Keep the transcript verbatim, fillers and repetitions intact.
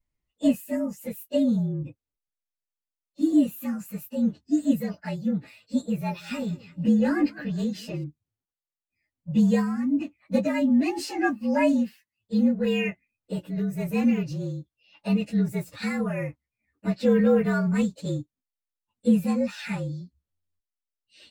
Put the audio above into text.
is self-sustained. He is self-sustained. He is Al-Qayyum. He is Al-Hayy, beyond creation, beyond the dimension of life in where it loses energy and it loses power. But your Lord Almighty is Al-Hayy.